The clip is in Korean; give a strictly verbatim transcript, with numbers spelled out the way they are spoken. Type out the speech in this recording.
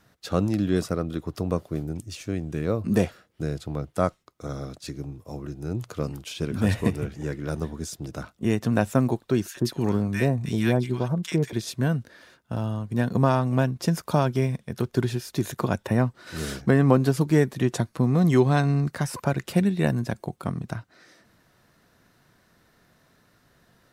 전 인류의 사람들이 고통받고 있는 이슈인데요. 네, 네 정말 딱 어, 지금 어울리는 그런 주제를 가지고 네. 오늘 이야기를 나눠보겠습니다. 예, 좀 낯선 곡도 있을지 모르는데 네, 이 이야기와 함께 들으시면 어, 그냥 음악만 친숙하게 또 들으실 수도 있을 것 같아요. 네. 먼저 소개해드릴 작품은 요한 카스파르 케를이라는 작곡가입니다.